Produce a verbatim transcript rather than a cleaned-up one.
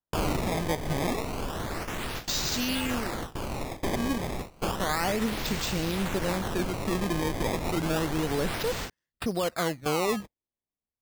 She tried to change the landscape of food to make it more realistic to what our world